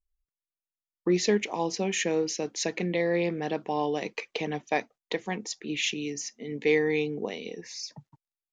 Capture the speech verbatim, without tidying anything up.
Research also shows that secondary metabolic can affect different species in varying ways.